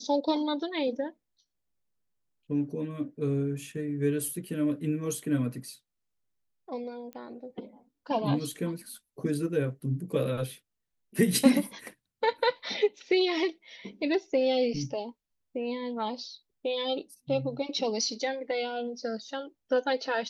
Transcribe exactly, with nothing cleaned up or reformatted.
Son konunun adı neydi? Son konu e, şey Velocity Kinema, Inverse Kinematics. Onu öğrendim. Bu kadar. Inverse Kinematics quiz'de de yaptım. Bu kadar. Peki. Sinyal. Bir de sinyal işte. Sinyal var. Sinyal de bugün çalışacağım. Bir de yarın çalışacağım. Zaten çarşı